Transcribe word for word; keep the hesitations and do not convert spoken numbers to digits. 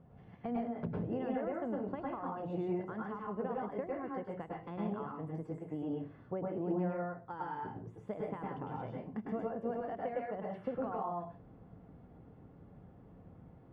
And, and you know, there were some play calling issues on top of it all. It's very hard to expect any offense to succeed with, when you're uh, sabotaging. That's what, that's what a therapist would call